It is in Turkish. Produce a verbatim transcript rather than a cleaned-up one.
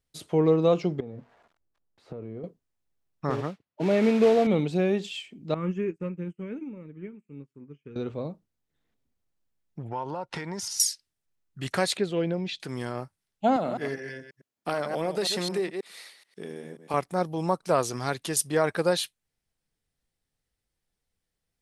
sporları daha çok beni sarıyor. Hı Ee, hı. ama emin de olamıyorum. Mesela hiç daha önce sen tenis oynadın mı? Hani biliyor musun nasıldır şeyleri falan? Valla tenis birkaç kez oynamıştım ya. Ha. Ee, ay- ona da şimdi e, partner bulmak lazım. Herkes bir arkadaş